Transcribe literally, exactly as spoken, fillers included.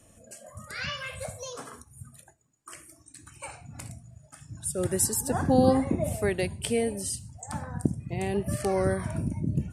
So this is the pool for the kids and for